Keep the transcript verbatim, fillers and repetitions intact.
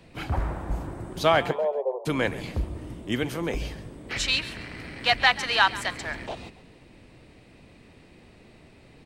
Sorry, Commander, there were too many. Even for me. Chief, get back to the Ops Center.